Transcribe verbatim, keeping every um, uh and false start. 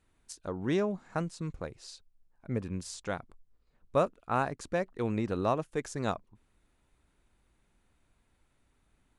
It's a real handsome place, admitted Missus Strap, but I expect it will need a lot of fixing up.